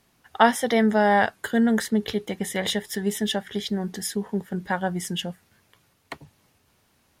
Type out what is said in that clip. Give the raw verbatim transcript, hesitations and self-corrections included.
Außerdem war er Gründungsmitglied der Gesellschaft zur wissenschaftlichen Untersuchung von Parawissenschaften.